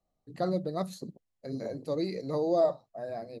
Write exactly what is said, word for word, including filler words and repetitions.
بيتكلم بنفس ال- الطريق اللي هو يعني